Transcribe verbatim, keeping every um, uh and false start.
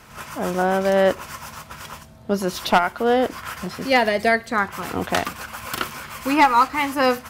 I love it. Was this chocolate? This is... Yeah, that dark chocolate. Okay. We have all kinds of